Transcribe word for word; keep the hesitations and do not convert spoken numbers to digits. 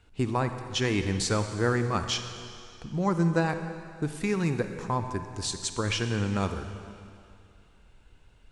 He liked Jade himself very much, but more than that, the feeling that prompted this expression in another.